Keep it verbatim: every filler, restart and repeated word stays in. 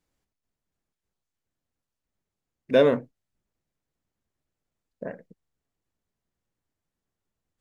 Değil mi? Yani